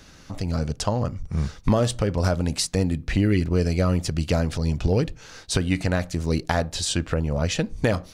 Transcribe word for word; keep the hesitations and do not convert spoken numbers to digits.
something over time. Mm. Most people have an extended period where they're going to be gainfully employed, so you can actively add to superannuation. Now,